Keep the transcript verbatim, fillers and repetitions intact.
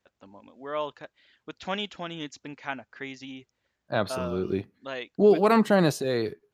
at the moment. We're all with twenty twenty. It's been kind of crazy. Absolutely. Um, like, well, with, what I'm trying to say